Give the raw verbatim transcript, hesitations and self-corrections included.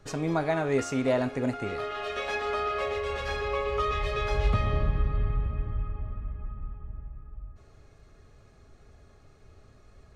Esas mismas ganas de seguir adelante con esta idea.